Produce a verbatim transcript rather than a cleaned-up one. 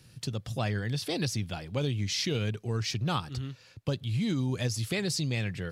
to the player and his fantasy value, whether you should or should not. Mm-hmm. But you, as the fantasy manager,